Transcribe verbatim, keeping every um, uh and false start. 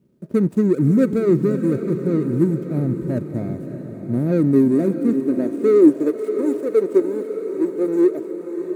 Welcome to Liberal Radio Official Lead On Podcast. Now, in the latest of our series of exclusive interviews, we bring you a